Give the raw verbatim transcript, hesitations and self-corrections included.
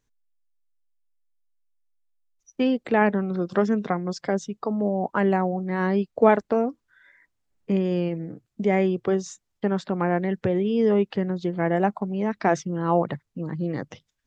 Sí, claro, nosotros entramos casi como a la una y cuarto. em, de ahí pues que nos tomaran el pedido y que nos llegara la comida casi una hora, imagínate.